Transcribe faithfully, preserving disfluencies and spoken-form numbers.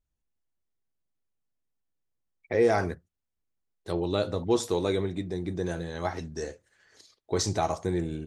ايه يعني؟ طب والله، طب بص، والله جميل جدا جدا يعني واحد كويس انت عرفتني